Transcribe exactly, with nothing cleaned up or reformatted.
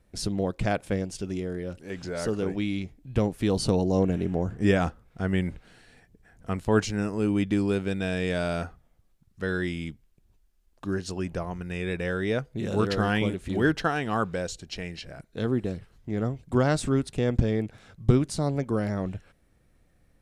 some more cat fans to the area. Exactly. So that we don't feel so alone anymore. Yeah. I mean, unfortunately, we do live in a uh, very grizzly-dominated area. Yeah, we're trying. We're trying our best to change that every day. You know, grassroots campaign, boots on the ground.